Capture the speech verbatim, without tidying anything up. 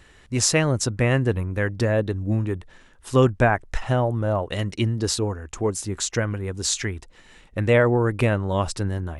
The assailants, abandoning their dead and wounded, flowed back pell-mell and in disorder towards the extremity of the street, and there were again lost in the night.